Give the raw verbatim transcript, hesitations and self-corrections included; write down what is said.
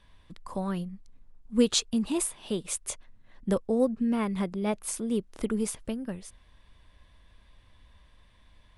coin, which in his haste the old man had let slip through his fingers.